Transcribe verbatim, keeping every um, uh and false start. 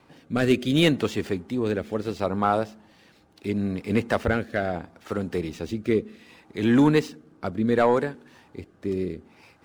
más de quinientos efectivos de las Fuerzas Armadas en, en esta franja fronteriza. Así que el lunes a primera hora este,